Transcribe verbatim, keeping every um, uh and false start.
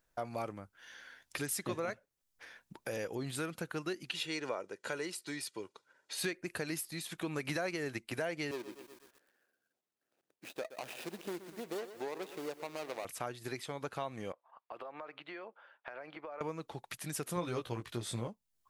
var mı? Klasik olarak e, oyuncuların takıldığı iki şehir vardı. Calais, Duisburg. Sürekli Calais, Duisburg yolunda gider gelirdik, gider gelirdik. İşte aşırı keyifli ve bu arada şey yapanlar da var. Sadece direksiyona da kalmıyor. Adamlar gidiyor, herhangi bir arabanın kokpitini satın alıyor, torpidosunu.